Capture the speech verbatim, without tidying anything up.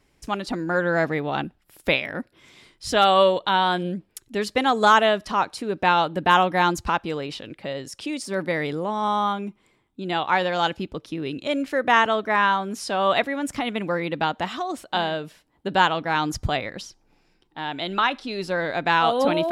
wanted to murder everyone. Fair. So um, there's been a lot of talk, too, about the Battlegrounds population because queues are very long. You know, are there a lot of people queuing in for Battlegrounds? So everyone's kind of been worried about the health of the Battlegrounds players. Um, and my queues are about oh, twenty-five